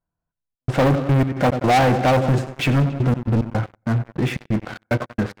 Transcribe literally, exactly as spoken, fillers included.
falando que ele tá lá e tal, mas tirando tudo, né? Deixa que vai começar.